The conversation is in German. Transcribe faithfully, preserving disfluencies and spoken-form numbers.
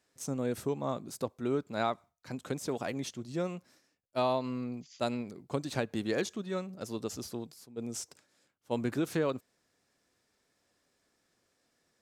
jetzt eine neue Firma, ist doch blöd, naja, kann, könntest du ja auch eigentlich studieren. Ähm, dann konnte ich halt B W L studieren, also das ist so zumindest vom Begriff her und